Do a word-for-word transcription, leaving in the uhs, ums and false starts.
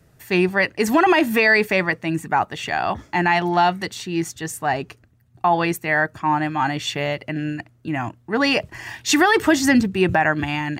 favorite, is one of my very favorite things about the show. And I love that she's just like always there calling him on his shit. And, you know, really, she really pushes him to be a better man.